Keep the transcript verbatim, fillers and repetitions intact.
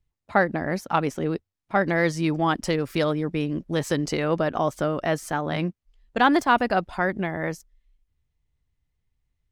partners, obviously partners, you want to feel you're being listened to, but also as selling. But on the topic of partners,